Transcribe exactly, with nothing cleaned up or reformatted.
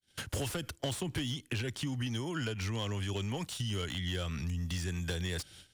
Prophète en son pays, Jackie Oubino, l'adjoint à l'environnement qui, euh, il y a une dizaine d'années,